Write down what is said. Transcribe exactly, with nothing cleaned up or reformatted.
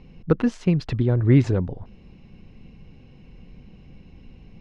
But this seems to be unreasonable.